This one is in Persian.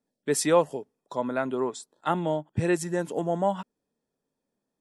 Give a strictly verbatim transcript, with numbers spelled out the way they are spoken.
بسیار خوب، کاملا درست. اما پرزیدنت اوباما